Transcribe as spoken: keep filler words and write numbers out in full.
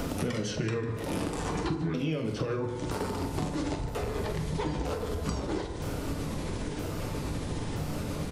Then I stay up, put my knee on the tire.